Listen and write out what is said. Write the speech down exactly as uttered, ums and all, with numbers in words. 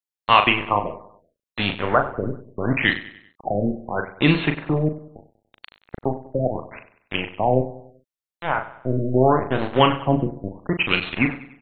are being armored. The elections选举 and are insecure performers involved in more than one hundred constituencies